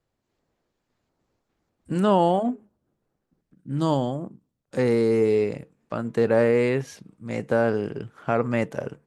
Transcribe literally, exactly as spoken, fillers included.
No, no. eh, Pantera es metal, hard metal.